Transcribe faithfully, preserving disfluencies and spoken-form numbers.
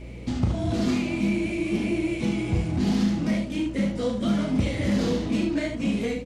Me quité todo lo miedo y me dije